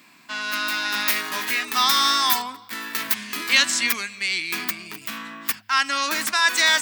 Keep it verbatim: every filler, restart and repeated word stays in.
Pokemon, it's you and me. I know it's my destiny.